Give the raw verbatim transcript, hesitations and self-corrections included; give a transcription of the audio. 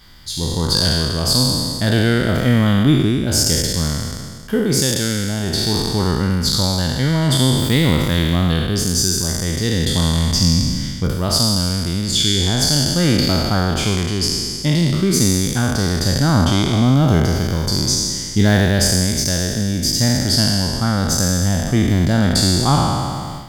reports Edward Russell, editor of Airline Weekly, a skeptic room. Kirby said during United's fourth quarter earnings call that airlines will fail if they run their businesses like they did in twenty nineteen, with Russell noting the industry has been plagued by pilot shortages and increasingly outdated technology, among other difficulties. United estimates that it needs ten percent more pilots than it had pre-pandemic to operate.